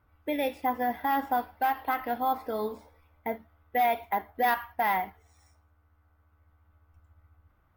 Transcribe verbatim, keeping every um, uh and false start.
Village has a host of backpacker hostels and bed and breakfasts.